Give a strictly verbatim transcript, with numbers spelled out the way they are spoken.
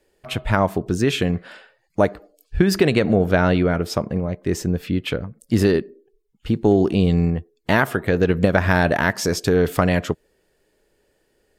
such a powerful position. Like, who's going to get more value out of something like this in the future? Is it people in Africa that have never had access to financial